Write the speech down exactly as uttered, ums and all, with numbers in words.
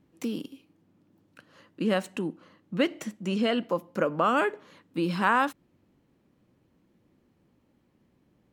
the. We have to, with the help of pramad, we have